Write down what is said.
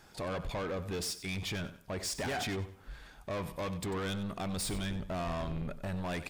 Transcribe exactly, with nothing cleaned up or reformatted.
are a part of this ancient like statue yeah. of, of Durin, I'm assuming, um, and like